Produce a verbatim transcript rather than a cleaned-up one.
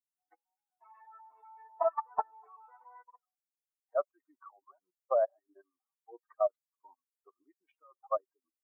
Herzlich willkommen bei einem Podcast von Dominichenstadt heute mit